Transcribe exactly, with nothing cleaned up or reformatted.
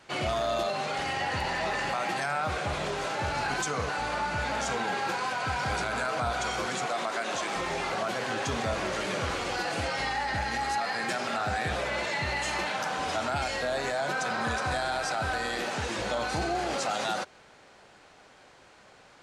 tempatnya Bejo, Solo. Biasanya Pak Jokowi suka makan di sini. Tempatnya di ujung kan Bejonya. Ini satenya menarik karena ada yang jenisnya sate tofu sangat